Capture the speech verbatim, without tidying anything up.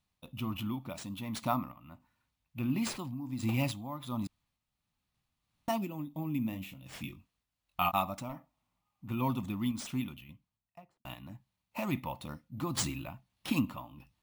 George Lucas and James Cameron, the list of movies he has worked on is... I will on only mention a few. Uh, Avatar, The Lord of the Rings trilogy, X-Men, Harry Potter, Godzilla, King Kong,